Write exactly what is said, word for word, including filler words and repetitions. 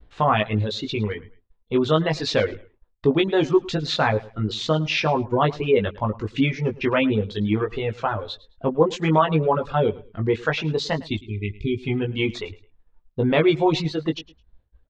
fire in her sitting room. It was unnecessary. The windows looked to the south, and the sun shone brightly in upon a profusion of geraniums and European flowers, at once reminding one of home, and refreshing the senses with their perfume and beauty. The merry voices of the